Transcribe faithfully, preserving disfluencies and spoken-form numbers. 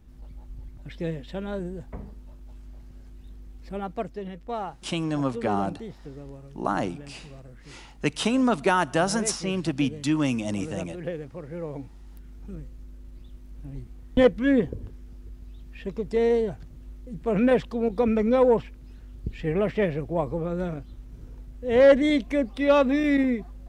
Parce que ça n'a, ça n'appartenait pas. Kingdom of God, like. The kingdom of God doesn't seem to be doing anything. Sur la chaise, quoi. Et dit que tu as vu